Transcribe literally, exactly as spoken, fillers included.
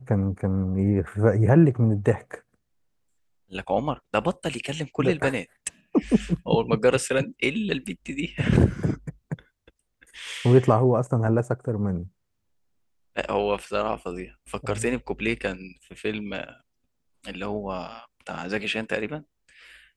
كان كان يخ- يهلك من الضحك. لك عمر ده بطل يكلم كل لا. البنات. اول ما الجرس رن الا البت دي. ويطلع هو اصلا هلاس اكتر منه. لا، هو بصراحه فظيع. آه. فكرتني بكوبليه كان في فيلم اللي هو بتاع زكي شان تقريبا.